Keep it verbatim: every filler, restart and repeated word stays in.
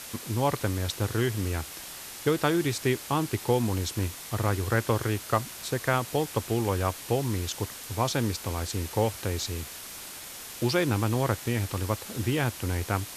nuorten miesten ryhmiä, joita yhdisti antikommunismi, raju retoriikka sekä polttopullo- ja pommi-iskut vasemmistolaisiin kohteisiin. Usein nämä nuoret miehet olivat viehättyneitä